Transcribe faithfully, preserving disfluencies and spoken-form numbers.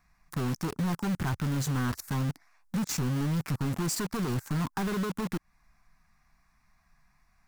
nipote le ha comprato uno smartphone, dicendogli che con questo telefono avrebbe potuto